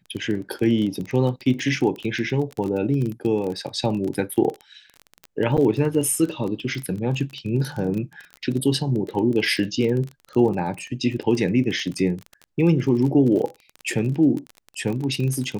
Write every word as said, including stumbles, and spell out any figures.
就是可以怎么说呢？可以支持我平时生活的另一个小项目在做。然后我现在在思考的就是怎么样去平衡这个做项目投入的时间和我拿去继续投简历的时间。因为你说如果我全部全部心思全